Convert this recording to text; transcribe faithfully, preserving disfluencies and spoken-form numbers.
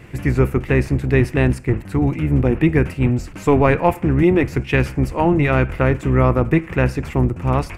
deserve a place in today's landscape too, even by bigger teams. So while often remake suggestions only are applied to rather big classics from the past,